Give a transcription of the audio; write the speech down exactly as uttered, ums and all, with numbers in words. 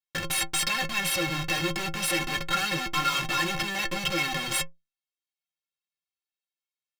Start by saving thirty-three percent with Prime on all Body Connect and candles.